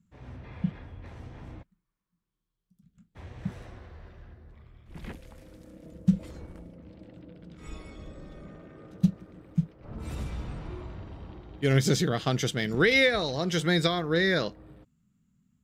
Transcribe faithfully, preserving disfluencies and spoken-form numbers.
You know, it says you're a Huntress main. Real! Huntress mains aren't real.